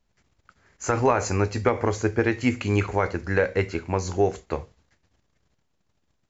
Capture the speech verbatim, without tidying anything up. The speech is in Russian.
Согласен, но тебя просто оперативки не хватит для этих мозгов-то.